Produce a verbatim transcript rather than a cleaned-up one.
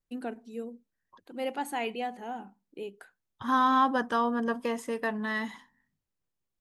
करती हो, तो मेरे पास आइडिया था एक। हाँ हाँ बताओ, मतलब कैसे करना है।